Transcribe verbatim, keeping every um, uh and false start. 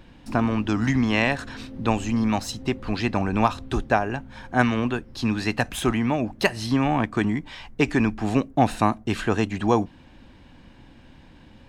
C'est un monde de lumière, dans une immensité plongée dans le noir total, un monde qui nous est absolument ou quasiment inconnu et que nous pouvons enfin effleurer du doigt.